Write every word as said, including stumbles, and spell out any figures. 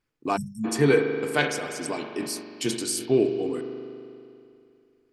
Like, until it affects us, it's like, it's just a sport almost.